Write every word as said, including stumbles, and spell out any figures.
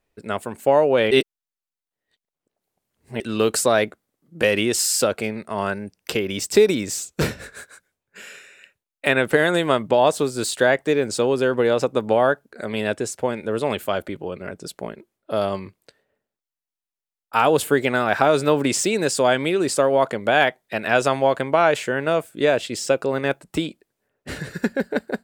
Now, from far away, it, it looks like Betty is sucking on Katie's titties. And apparently my boss was distracted, and so was everybody else at the bar. I mean, at this point, there was only five people in there at this point. Um, I was freaking out. Like, how has nobody seen this? So I immediately start walking back, and as I'm walking by, sure enough, yeah, she's suckling at the teat.